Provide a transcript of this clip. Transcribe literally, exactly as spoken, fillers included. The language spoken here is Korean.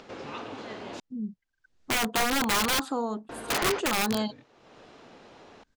음. 아 너무 많아서 한 주 안에 네네.